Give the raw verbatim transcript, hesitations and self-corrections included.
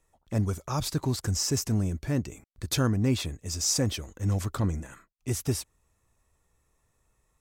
And with obstacles consistently impending, determination is essential in overcoming them. It's this